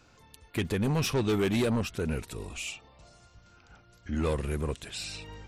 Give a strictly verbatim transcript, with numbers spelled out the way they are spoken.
que tenemos o deberíamos tener todos: los rebrotes.